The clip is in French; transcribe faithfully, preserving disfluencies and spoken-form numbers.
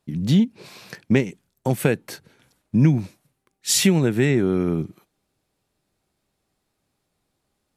il dit. Mais en fait, nous, si on avait... Euh,